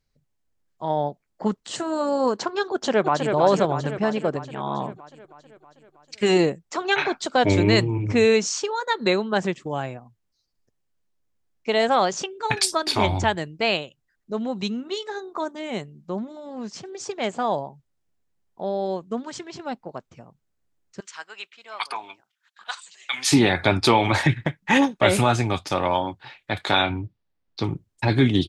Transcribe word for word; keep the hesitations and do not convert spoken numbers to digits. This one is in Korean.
어, 고추, 청양고추를 많이 넣어서 먹는 편이거든요. 그 청양고추가 주는 오, 그 시원한 매운맛을 좋아해요. 그래서 싱거운 건 그쵸. 괜찮은데 너무 밍밍한 거는 너무 심심해서 어, 너무 심심할 것 같아요. 전 자극이 필요하거든요. 보통 음식에 약간 좀 네. 말씀하신 것처럼 약간 좀 자극이